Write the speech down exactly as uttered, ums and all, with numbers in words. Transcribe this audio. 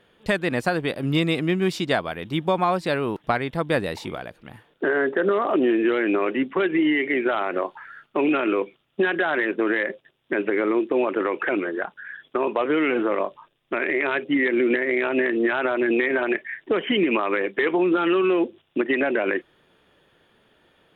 ထက်တဲ့နဲ့စသဖြင့်အမြင်တွေအမျိုးမျိုးရှိကြပါတယ်ဒီပေါ်မှာဆရာတို့ဘာတွေထောက်ပြကြရှိပါလဲခင်ဗျာအဲကျွန်တော်အမြင်ပြောရင်တော့ဒီဖွဲ့စည်းရေးကိစ္စကတော့ဥနာလို့ညှတတယ်ဆိုတဲ့စကားလုံးသုံးတော့တော်တော်ခက်မယ်ကြနော်ဘာဖြစ်လို့လဲဆိုတော့အင်အားကြီးတဲ့လူနဲ့အင်အားနဲ့ညားတာနဲ့နဲတာနဲ့တော့ရှိနေမှာပဲဘယ်ပုံစံလုံးလို့မကျင်တတ်တာလဲ